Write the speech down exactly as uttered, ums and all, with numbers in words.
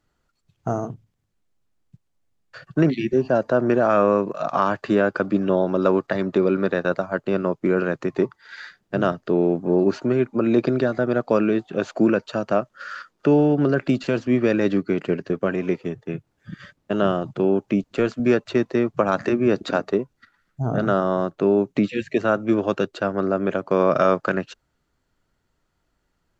हाँ। नहीं मेरे क्या था, मेरा अ, आठ या कभी नौ, मतलब वो टाइम टेबल में रहता था, आठ या नौ पीरियड रहते थे, है ना। तो वो उसमें मतलब, लेकिन क्या था, मेरा कॉलेज स्कूल अच्छा था। तो मतलब टीचर्स भी वेल एजुकेटेड थे, पढ़े लिखे थे, है ना। तो टीचर्स भी अच्छे थे, पढ़ाते भी अच्छा थे, है हाँ। ना। तो टीचर्स के साथ भी बहुत अच्छा मतलब मेरा कनेक्शन